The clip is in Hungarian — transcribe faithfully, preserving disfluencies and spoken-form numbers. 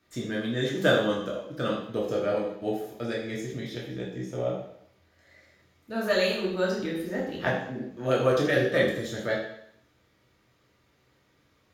címmel minden, és utána mondta, utána dobta be, hogy off az egész, és mégse fizeti, szóval... De az elején úgy volt, hogy ő fizeti? Hát, vagy, vagy csak lehet, hogy természetesnek vett.